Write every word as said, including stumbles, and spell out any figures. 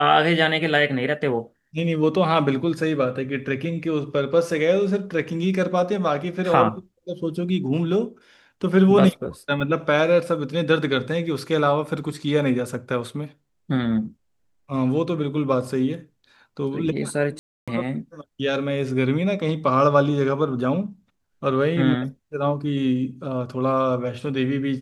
आगे जाने के लायक नहीं रहते वो। नहीं नहीं, वो तो हाँ बिल्कुल सही बात है कि ट्रैकिंग के उस पर्पज से गए तो सिर्फ ट्रैकिंग ही कर पाते हैं, बाकी फिर और कुछ हाँ मतलब सोचो कि घूम लो तो फिर वो नहीं बस बस। होता, मतलब पैर और सब इतने दर्द करते हैं कि उसके अलावा फिर कुछ किया नहीं जा सकता उसमें। हम्म। हाँ वो तो बिल्कुल बात सही है। तो तो ये लेकिन सारी चीजें हैं। यार मैं इस गर्मी ना कहीं पहाड़ वाली जगह पर जाऊं, और वही मैं हम्म। सोच रहा हूँ कि अ, थोड़ा वैष्णो देवी भी